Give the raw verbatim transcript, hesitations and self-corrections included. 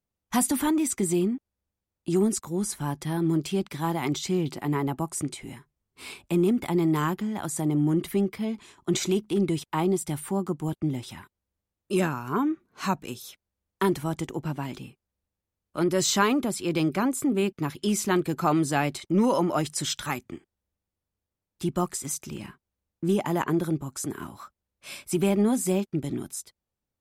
»Hast du Fandis gesehen?« Jons Großvater montiert gerade ein Schild an einer Boxentür. Er nimmt einen Nagel aus seinem Mundwinkel und schlägt ihn durch eines der vorgebohrten Löcher. »Ja, hab ich«, antwortet Opa Waldi. »Und es scheint, dass ihr den ganzen Weg nach Island gekommen seid, nur um euch zu streiten.« Die Box ist leer, wie alle anderen Boxen auch. Sie werden nur selten benutzt.